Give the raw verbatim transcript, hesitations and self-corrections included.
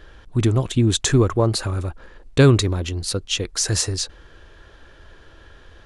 We do not use two at once, however. Don't imagine such excesses.